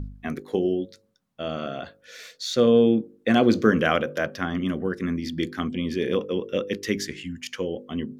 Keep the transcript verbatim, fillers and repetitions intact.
and the cold. Uh, so, and I was burned out at that time, you know, working in these big companies, it, it, it takes a huge toll on your,